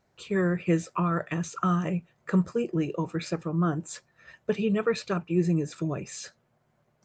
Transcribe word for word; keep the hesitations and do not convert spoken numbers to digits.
cure his R S I completely over several months, but he never stopped using his voice.